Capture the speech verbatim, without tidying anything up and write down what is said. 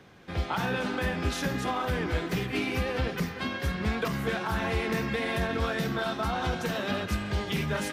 Alle Menschen träumen wie wir, doch für einen, der nur immer wartet, geht das